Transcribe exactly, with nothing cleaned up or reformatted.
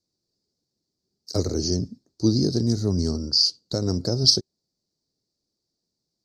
El regent podia tenir reunions tant amb cada secció